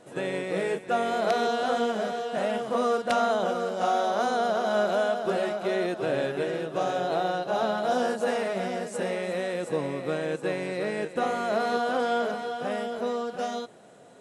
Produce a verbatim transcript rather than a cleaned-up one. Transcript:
देता है खुदा आपके दरवाज़े से खूब देता